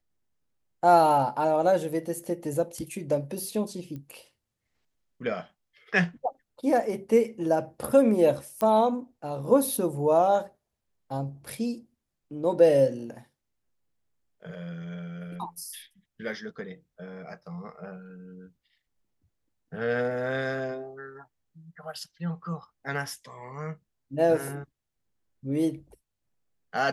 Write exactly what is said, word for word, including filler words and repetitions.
Ah, alors là, je vais tester tes aptitudes un peu scientifiques. Oula. Qui a été la première femme à recevoir un prix Nobel? Euh, Là, je le connais. Euh, attends. Hein, euh, euh, Comment elle s'appelait encore? Un instant. Hein. Neuf, Euh, huit, Ah,